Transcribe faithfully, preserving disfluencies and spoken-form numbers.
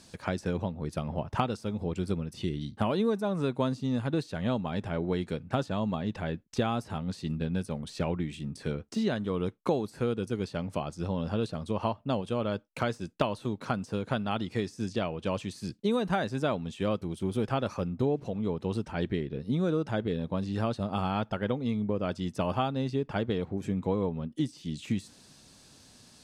开车晃回彰化，他的生活就这么的惬意。好，因为这样子的关系呢，他就想要买一台 Wagon， 他想要买一台加长型的那种小旅行车。既然有了购车的这个想法之后呢，他就想说，好，那我就要来开始到处看车，看哪里可以试驾，我就要去试。因为他也是在我们学校读书，所以他的很多朋友都是台北人，因为都是台北人的关系，他就想啊，大概都英英波达基找他那些台北的狐群狗友们一起去